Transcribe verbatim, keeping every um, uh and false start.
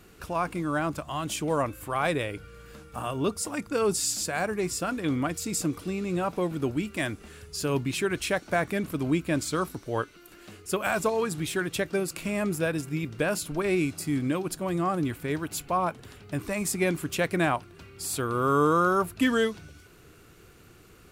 clocking around to onshore on Friday. Uh, looks like those Saturday, Sunday, we might see some cleaning up over the weekend. So be sure to check back in for the weekend surf report. So as always, be sure to check those cams. That is the best way to know what's going on in your favorite spot. And thanks again for checking out Surf Guru.